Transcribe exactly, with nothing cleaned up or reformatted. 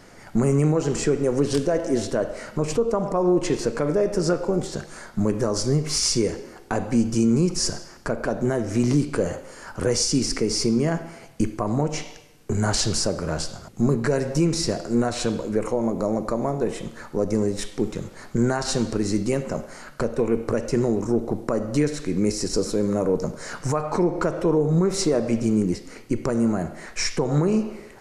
Мы не можем сегодня выжидать и ждать. Но что там получится, когда это закончится? Мы должны все объединиться, как одна великая российская семья, и помочь нашим согражданам. Мы гордимся нашим верховным главнокомандующим Владимиром Владимировичем Путиным, нашим президентом, который протянул руку поддержки вместе со своим народом, вокруг которого мы все объединились и понимаем, что мы